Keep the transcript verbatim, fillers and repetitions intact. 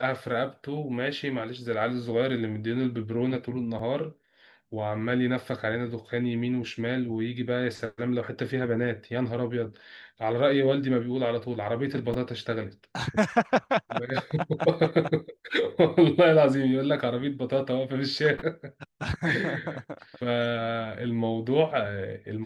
في رقبته وماشي معلش زي العيال الصغير اللي مدينه الببرونة طول النهار، وعمال ينفخ علينا دخان يمين وشمال. ويجي بقى يا سلام لو حتة فيها بنات، يا نهار أبيض. على رأي والدي ما بيقول على طول، عربية البطاطا اشتغلت. والله العظيم يقول لك عربية بطاطا واقفة في الشارع. فالموضوع